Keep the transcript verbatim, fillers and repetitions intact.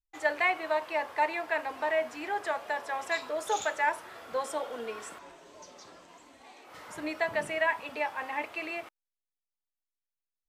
जलदाय विभाग के अधिकारियों का नंबर है जीरो चौहत्तर चौंसठ दो सौ पचास दो सौ उन्नीस। सुनीता कसेरा, इंडिया अनहड़ के लिए।